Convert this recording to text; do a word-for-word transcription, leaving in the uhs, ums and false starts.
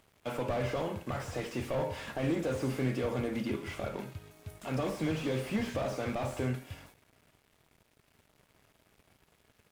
vorbeischauen, MaxTech T V. Einen Link dazu findet ihr auch in der Videobeschreibung. Ansonsten wünsche ich euch viel Spaß beim Basteln.